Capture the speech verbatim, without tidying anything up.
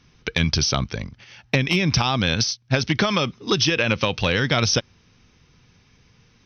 into something. And Ian Thomas has become a legit N F L player. Got to say.